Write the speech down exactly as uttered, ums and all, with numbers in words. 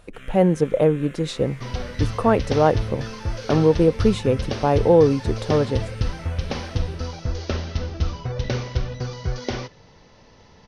pens of erudition is quite delightful and will be appreciated by all Egyptologists.